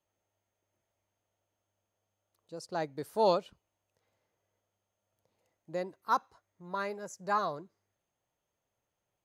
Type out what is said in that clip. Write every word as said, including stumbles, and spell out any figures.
just like before, then up minus down